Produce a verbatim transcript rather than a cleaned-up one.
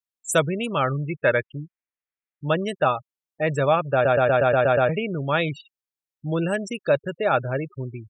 सभिनी माण्हुनि जी तरक़ी, मञता ऐं जवाबदारी नुमाइश मुल्हनि जी कथ ते आधारित हूंदी।